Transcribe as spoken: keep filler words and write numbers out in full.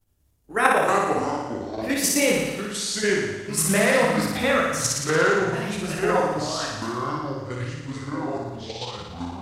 Rabble. Rabble. Who sinned? Who sinned? This man or his parents? This man or his parents? And he was born blind.